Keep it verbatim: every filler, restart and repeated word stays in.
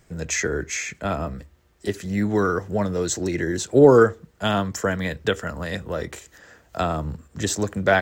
in the church, um, if you were one of those leaders, or um, framing it differently, like um, just looking back